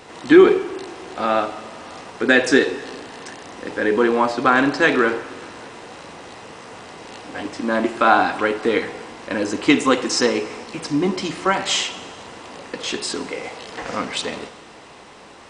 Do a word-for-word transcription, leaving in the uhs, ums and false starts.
do it. Uh, but that's it. If anybody wants to buy an Integra, nineteen ninety-five right there. And as the kids like to say, it's minty fresh. That shit's so gay. I don't understand it.